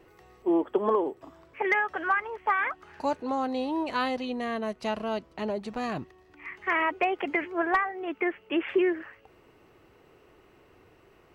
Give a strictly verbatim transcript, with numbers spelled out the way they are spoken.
Ketemu lu. Hello, good morning, sir. Good morning, Irina Nacarot. Anak jebam. Ha, dai kedur bulal ni tu tisu.